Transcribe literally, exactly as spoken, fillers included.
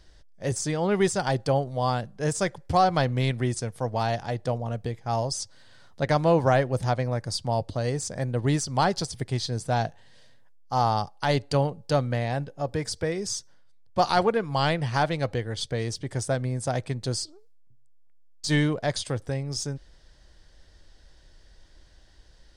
It's the only reason I don't want, it's like probably my main reason for why I don't want a big house. Like I'm all right with having like a small place. And the reason, my justification is that uh, I don't demand a big space, but I wouldn't mind having a bigger space because that means I can just do extra things. And